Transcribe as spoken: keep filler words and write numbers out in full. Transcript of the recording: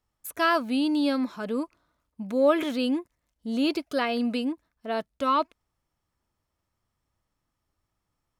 यसका विनियमहरू bouldering, lead climbing र top